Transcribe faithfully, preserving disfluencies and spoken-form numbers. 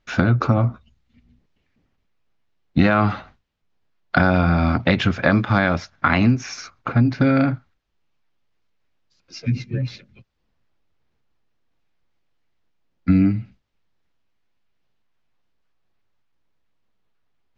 Völker. Ja, äh, Age of Empires eins könnte tatsächlich. Hm.